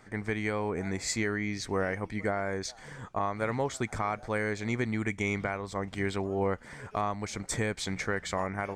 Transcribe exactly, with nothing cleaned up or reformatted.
video in the series where I hope you guys um, that are mostly C O D players and even new to game battles on Gears of War um, with some tips and tricks on how to